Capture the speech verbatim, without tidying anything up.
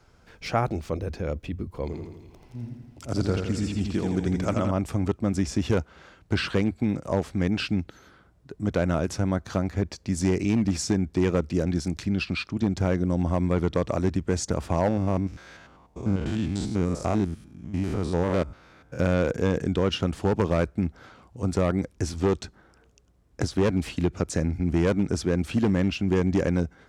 Schaden von der Therapie bekommen. Also da schließe ich mich dir unbedingt an. Am Anfang wird man sich sicher beschränken auf Menschen mit einer Alzheimer-Krankheit, die sehr ähnlich sind derer, die an diesen klinischen Studien teilgenommen haben, weil wir dort alle die beste Erfahrung haben. Und wir alle wie Versorger äh, in Deutschland vorbereiten und sagen, es wird, es werden viele Patienten werden, es werden viele Menschen werden, die eine